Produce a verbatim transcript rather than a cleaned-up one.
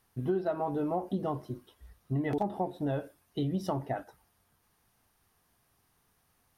Deux amendements identiques, numéros cent trente-neuf et huit cent quatre.